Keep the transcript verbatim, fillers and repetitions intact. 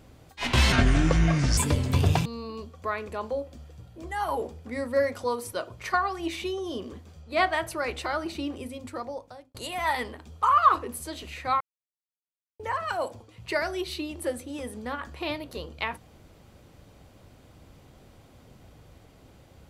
Mm, Brian Gumbel? No, you're very close though. Charlie Sheen. Yeah, that's right. Charlie Sheen is in trouble again. Oh, it's such a shock. No, Charlie Sheen says he is not panicking after